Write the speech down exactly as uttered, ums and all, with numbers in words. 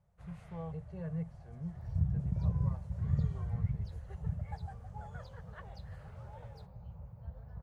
Sous-fort était annexe mixte des paroisses de Montmorency.